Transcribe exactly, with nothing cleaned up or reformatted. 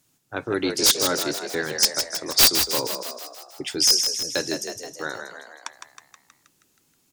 I've already described his appearance as a colossal bulk, which was embedded in the ground.